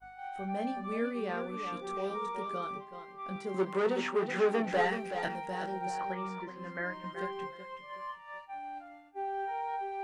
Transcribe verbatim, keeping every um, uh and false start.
For many weary hours she toiled with the gun, until the British were driven back and the battle was claimed as an American victory.